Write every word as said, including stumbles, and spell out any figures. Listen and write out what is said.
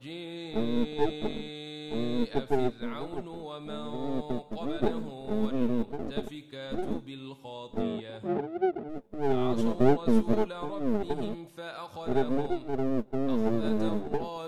جاء فرعون ومن قبله والمؤتفكات بالخاطية فعصوا رسول ربهم فأخذهم أخذة